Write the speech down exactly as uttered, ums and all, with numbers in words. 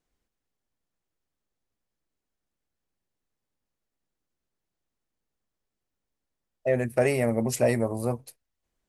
ايوه للفريق، ما جابوش لعيبه بالظبط.